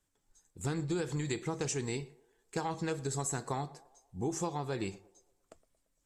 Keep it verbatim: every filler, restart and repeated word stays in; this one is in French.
vingt-deux avenue des Plantagenêts, quarante-neuf, deux cent cinquante, Beaufort-en-Vallée